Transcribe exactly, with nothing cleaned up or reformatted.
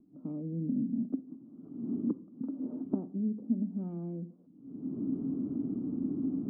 polyamine. Uh, you can have